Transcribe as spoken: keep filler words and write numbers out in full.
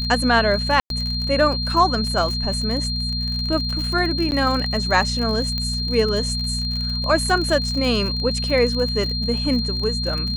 As a matter of fact, they don't call themselves pessimists, but prefer to be known as rationalists, realists, or some such name which carries with it the hint of wisdom.